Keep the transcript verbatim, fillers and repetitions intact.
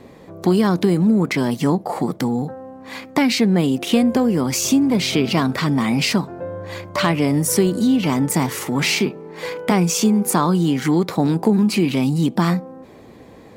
不要对牧者有苦毒，但是每天都有新的事让他难受。他人虽依然在服侍，但心早已如同工具人一般。